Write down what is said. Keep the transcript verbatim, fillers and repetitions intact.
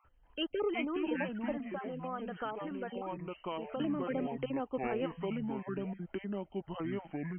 ఇతరులను తిరస్కరిస్తానేమో అన్న కారణం వల్ల విఫలమవ్వడం అంటే నాకు భయం.